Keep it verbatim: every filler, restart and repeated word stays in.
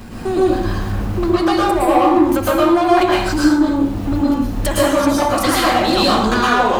มึงไม่ต้องบอกจะต้องไม่ได้คือมึงมึงจะทำกับฉันแบบนี้หรอเรา